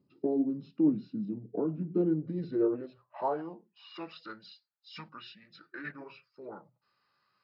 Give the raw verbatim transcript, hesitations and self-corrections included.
following Stoicism, argued that in these areas higher substance supersedes ego's form.